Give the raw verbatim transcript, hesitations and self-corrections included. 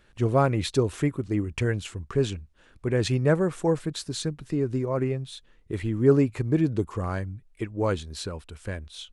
Giovanni still frequently returns from prison, but as he never forfeits the sympathy of the audience, if he really committed the crime, it was in self-defense.